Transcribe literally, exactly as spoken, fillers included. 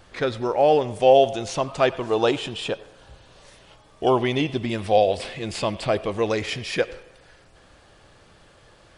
because we're all involved in some type of relationship, or we need to be involved in some type of relationship.